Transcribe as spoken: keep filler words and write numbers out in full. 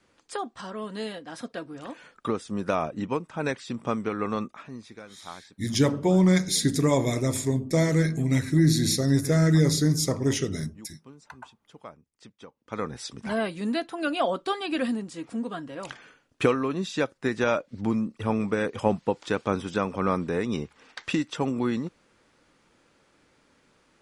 직접 발언에 나섰다고요? 그렇습니다. 이번 탄핵 심판 변론은 한 시간 사십 분. Il Giappone si trova ad affrontare una crisi sanitaria senza precedenti. 육 분 삼십 초간 직접 발언했습니다. 네, 윤 대통령이 어떤 얘기를 했는지 궁금한데요. 변론이 시작되자 문형배 헌법재판소장 권한대행이 피청구인이